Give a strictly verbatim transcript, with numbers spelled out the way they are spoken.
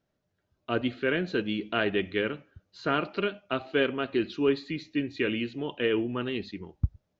A differenza di Heidegger, Sartre afferma che il suo esistenzialismo è umanesimo.